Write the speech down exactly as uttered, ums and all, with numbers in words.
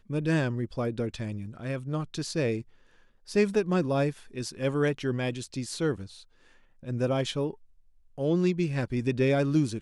"Madame," replied D'Artagnan, "I have naught to say, save that my life is ever at your Majesty's service, and that I shall only be happy the day I lose it